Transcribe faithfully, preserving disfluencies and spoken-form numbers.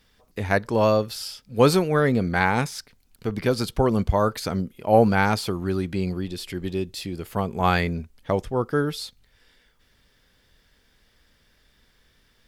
It had gloves, wasn't wearing a mask, but because it's Portland Parks, I'm, all masks are really being redistributed to the frontline health workers.